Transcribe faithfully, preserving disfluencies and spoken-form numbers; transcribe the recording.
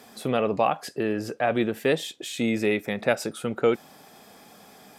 Swim Out of the Box is Abby the Fish. She's a fantastic swim coach.